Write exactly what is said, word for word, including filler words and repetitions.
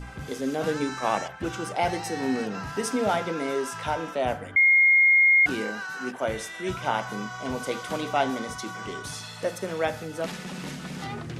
is another new product, which was added to the loom. This new item is cotton fabric. Here requires three cotton and will take twenty-five minutes to produce. That's going to wrap things up.